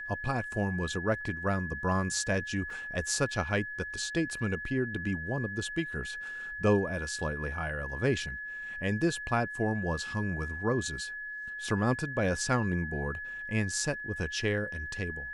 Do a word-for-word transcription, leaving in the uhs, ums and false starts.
A platform was erected round the bronze statue at such a height that the statesman appeared to be one of the speakers, though at a slightly higher elevation, and this platform was hung with roses, surmounted by a sounding board, and set with a chair and table.